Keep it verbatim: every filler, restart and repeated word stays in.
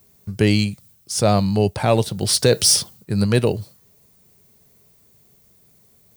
be some more palatable steps in the middle.